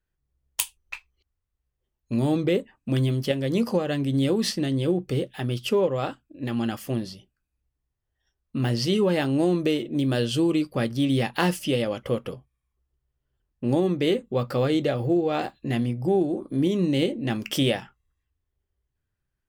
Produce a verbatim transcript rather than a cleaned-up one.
Ng'ombe mwenye mchanganyiko wa rangi nyeusi na nyeupe amechorwa na mwanafunzi. Maziwa ya ng'ombe ni mazuri kwa ajili ya afya ya watoto. Ng'ombe wa kawaida huwa na miguu minne na mkia.